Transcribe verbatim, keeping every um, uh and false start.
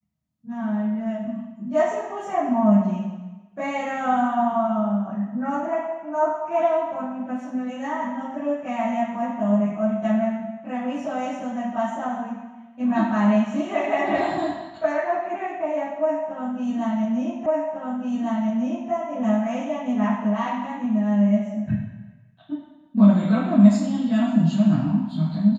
No, yo- yo sí puse emoji, pero no, re- no creo, por mi personalidad, no creo que haya puesto, ahori- ahorita me reviso eso del pasado y, y me aparece, pero no creo que haya puesto ni la nenita, ni la bella, ni la flaca, ni nada de eso. Bueno, yo creo que Messenger ya no funciona, ¿no? Si no estoy